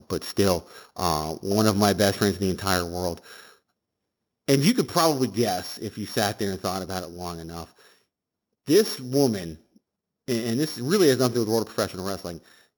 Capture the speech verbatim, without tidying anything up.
but still, uh, one of my best friends in the entire world. And you could probably guess, if you sat there and thought about it long enough, this woman, and this really has nothing to do with the world of professional wrestling,